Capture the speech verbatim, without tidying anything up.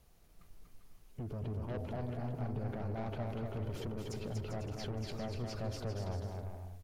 Über dem Haupteingang an der Galata-Brücke befindet sich ein traditionsreiches Restaurant.